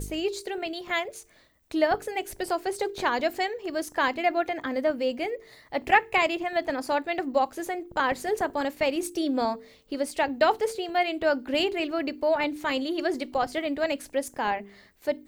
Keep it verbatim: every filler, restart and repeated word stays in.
siege through many hands. Clerks in the express office took charge of him. He was carted about in another wagon. A truck carried him with an assortment of boxes and parcels upon a ferry steamer. He was trucked off the steamer into a great railway depot, and finally he was deposited into an express car. For